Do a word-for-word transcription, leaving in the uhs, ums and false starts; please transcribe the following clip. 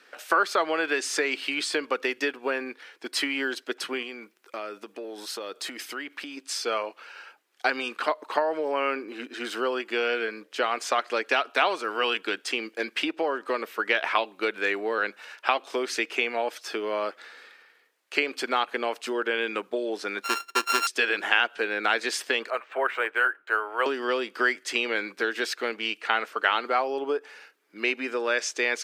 First, I wanted to say Houston, but they did win the two years between uh, the Bulls' uh, two three-peats. So, I mean, Karl Malone, who's really good, and John Stockton, like that, that was a really good team. And people are going to forget how good they were and how close they came off to uh, came to knocking off Jordan and the Bulls, and it just, it just didn't happen. And I just think, unfortunately, they're they're a really, really great team, and they're just going to be kind of forgotten about a little bit. Maybe the Last Dance